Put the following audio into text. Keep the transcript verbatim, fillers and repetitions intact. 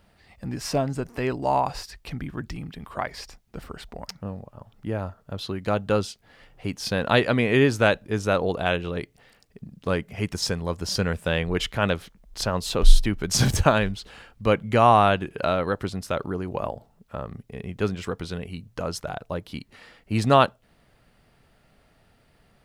and the sons that they lost can be redeemed in Christ, the firstborn. Oh, wow. Yeah, absolutely. God does hate sin. I, I mean, it is that is that old adage, like, like hate the sin, love the sinner thing, which kind of sounds so stupid sometimes, but God uh, represents that really well. Um, he doesn't just represent it; he does that. Like he, he's not.